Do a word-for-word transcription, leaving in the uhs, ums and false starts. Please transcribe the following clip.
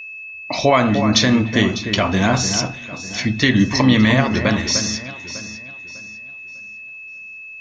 Juan Vicente Cárdenas fut élu premier maire de Banés.